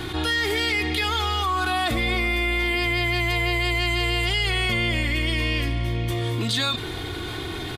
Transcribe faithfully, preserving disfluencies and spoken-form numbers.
जब